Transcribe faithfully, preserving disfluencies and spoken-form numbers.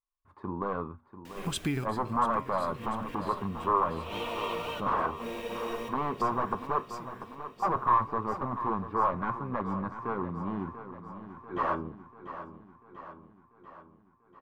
to live. To live. Oh, Speedos. It's just more like a fancy looking joy. So, me, there's like a flip. Other consoles are something to enjoy, not something that you necessarily need to